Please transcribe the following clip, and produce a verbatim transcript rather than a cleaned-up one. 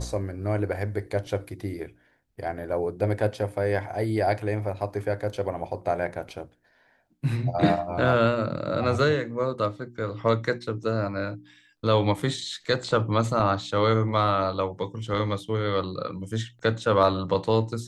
اصلا من النوع اللي بحب الكاتشب كتير. يعني لو قدامي كاتشب في اي اي اكله ينفع تحط فيها كاتشب انا بحط عليها كاتشب. آه آه، انا بحب. زيك برضه على فكره الحوار الكاتشب ده يعني. لو مفيش كاتشب مثلا على الشاورما، لو باكل شاورما سوري ولا مفيش كاتشب على البطاطس